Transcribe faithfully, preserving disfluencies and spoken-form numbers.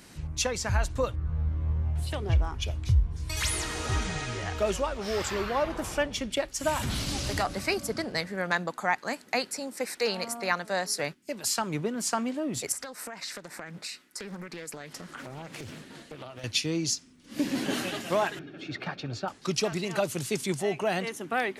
Chaser has put. She'll know that. Check. Yeah. Goes right with Waterloo. Why would the French object to that? They got defeated, didn't they, if you remember correctly? eighteen fifteen, uh... it's the anniversary. Yeah, but some you win and some you lose. It's still fresh for the French, two hundred years later. Crikey. A bit like their cheese. Right, she's catching us up. Good job you didn't go for the fifty or four grand. It's a very good